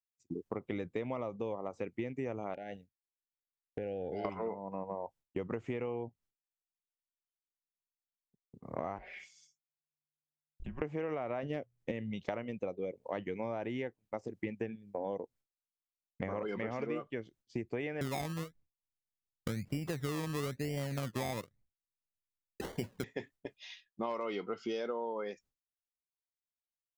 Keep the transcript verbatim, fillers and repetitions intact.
porque le temo a las dos, a las serpientes y a las arañas. Pero, uy, no, no, no. Yo prefiero... Ah, yo prefiero la araña en mi cara mientras duermo. Ah, yo no daría con una serpiente en el inodoro. Mejor, bueno, mejor prefiero... dicho, si estoy en el baño, en quince segundos yo tenía una cuadra. No, bro, yo prefiero... Este...